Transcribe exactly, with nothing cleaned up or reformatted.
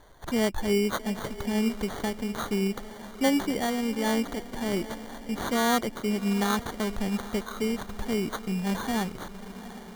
Here Paige ascertained the second seat. Lindsay Ellen glanced at Paige and saw that she had not opened the seized page in her hands.